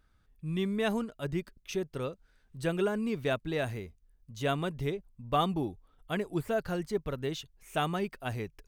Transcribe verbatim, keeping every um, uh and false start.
निम्म्याहून अधिक क्षेत्र जंगलांनी व्यापले आहे, ज्यामध्ये बांबू आणि उसाखालचे प्रदेश सामायिक आहेत.